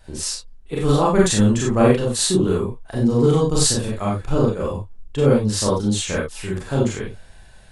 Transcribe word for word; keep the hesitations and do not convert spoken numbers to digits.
It was opportune to write of Sulu and the little Pacific archipelago during the Sultan's trip through the country.